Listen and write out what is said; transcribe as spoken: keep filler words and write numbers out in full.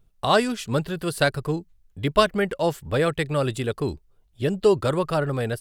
ఆయుష్ మంత్రిత్వ శాఖకు, department of బయోటెక్నాలజీలకు ఎంతో గర్వకారణమైన